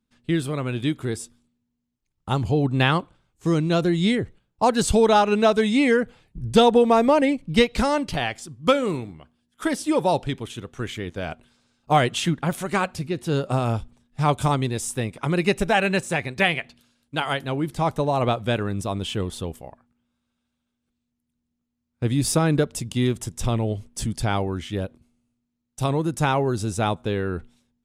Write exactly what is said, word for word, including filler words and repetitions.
Here's what I'm going to do, Chris. I'm holding out for another year. I'll just hold out another year, double my money, get contacts. Boom. Chris, you of all people should appreciate that. All right, shoot. I forgot to get to uh, how communists think. I'm going to get to that in a second. Dang it. All right, now we've talked a lot about veterans on the show so far. Have you signed up to give to Tunnel to Towers yet? Tunnel to Towers is out there